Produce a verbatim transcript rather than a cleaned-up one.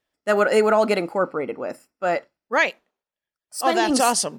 that would they would all get incorporated with. But right. Spending, oh, that's awesome.